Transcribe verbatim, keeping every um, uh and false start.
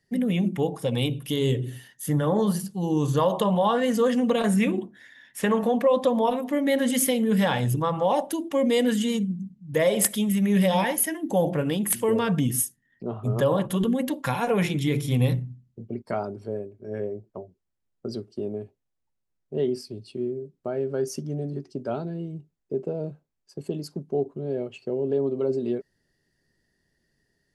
Diminuir um pouco também, porque senão os, os automóveis hoje no Brasil, você não compra um automóvel por menos de cem mil reais. Uma moto por menos de dez quinze mil reais, você não compra, nem que se for uma bis. Aham, Então é tudo muito caro hoje em dia aqui, né? complicado, velho. É, então, fazer o quê, né? É isso, a gente vai, vai seguindo do jeito que dá, né? E tenta ser feliz com pouco, né? Eu acho que é o lema do brasileiro.